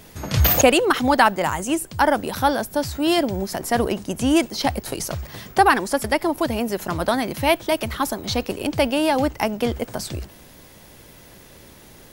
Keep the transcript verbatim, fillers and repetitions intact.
كريم محمود عبد العزيز قرب يخلص تصوير مسلسله الجديد شقة فيصل. طبعا المسلسل ده كان المفروض هينزل في رمضان اللي فات، لكن حصل مشاكل انتاجيه وتأجل التصوير.